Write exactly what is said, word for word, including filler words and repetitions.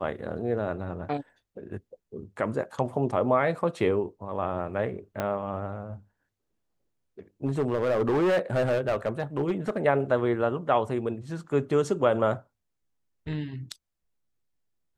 vậy, ờ, nghĩa là là, là À, cảm giác không không thoải mái, khó chịu, hoặc là đấy, ờ, nói chung là bắt đầu đuối ấy, hơi hơi bắt đầu cảm giác đuối rất là nhanh, tại vì là lúc đầu thì mình chưa, chưa sức bền mà. ừ.